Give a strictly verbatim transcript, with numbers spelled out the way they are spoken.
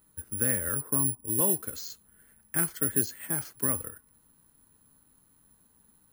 there from Iolcus, after his half-brother.